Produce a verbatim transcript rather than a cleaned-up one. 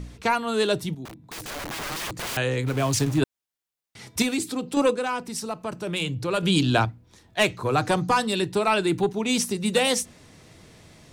canone della tivù, eh, l'abbiamo sentita. Ti ristrutturo gratis l'appartamento, la villa. Ecco la campagna elettorale dei populisti di destra